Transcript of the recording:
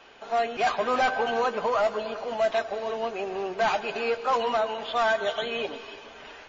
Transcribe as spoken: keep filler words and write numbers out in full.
يخل لكم وجه أبيكم وتكونوا من بعده قوما صالحين